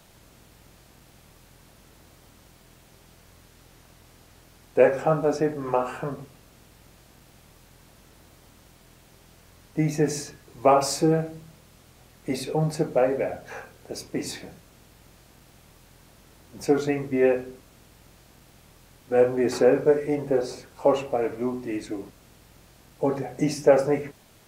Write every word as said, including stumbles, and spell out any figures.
Der kann das eben machen. Dieses Wasser ist unser Beiwerk, das bisschen. Und so sind wir, werden wir selber in das kostbare Blut Jesu. Und ist das nicht